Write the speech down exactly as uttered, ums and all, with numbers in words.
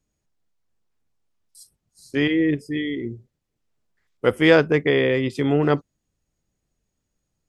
Sí, sí. Pues fíjate que hicimos una,